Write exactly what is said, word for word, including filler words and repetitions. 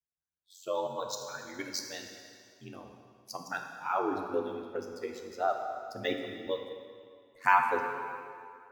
so much time. You're going to spend, you know, sometimes hours building these presentations up to make them look half as